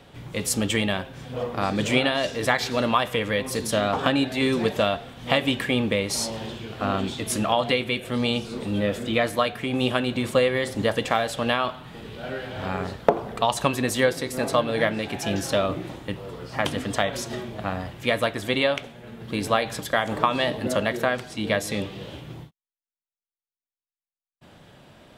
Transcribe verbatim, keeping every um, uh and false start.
It's Madrina. Uh, Madrina is actually one of my favorites. It's a honeydew with a heavy cream base. Um, it's an all-day vape for me, and if you guys like creamy honeydew flavors, then definitely try this one out. Uh, it also comes in a zero, six, and twelve milligram nicotine, so it has different types. Uh, if you guys like this video, please like, subscribe, and comment. Until next time, see you guys soon.